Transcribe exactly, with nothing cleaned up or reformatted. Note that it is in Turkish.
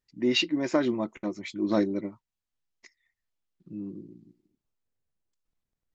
Değişik bir mesaj bulmak lazım şimdi uzaylılara. Hmm.